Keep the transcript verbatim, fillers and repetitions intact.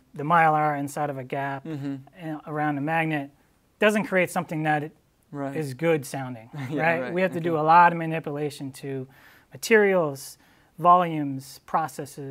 the Mylar inside of a gap mm-hmm. around a magnet doesn't create something that it right. is good sounding, yeah, right? right? We have to okay. do a lot of manipulation to materials, volumes, processes.